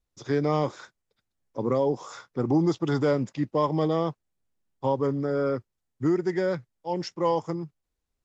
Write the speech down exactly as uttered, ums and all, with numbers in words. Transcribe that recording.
Renach, aber auch der Bundespräsident Guy Parmelin haben äh, würdige Ansprachen